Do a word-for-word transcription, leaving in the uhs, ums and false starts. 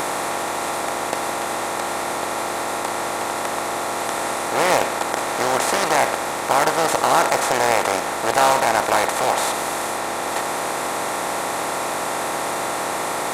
where you would see that particles are accelerating without an applied force.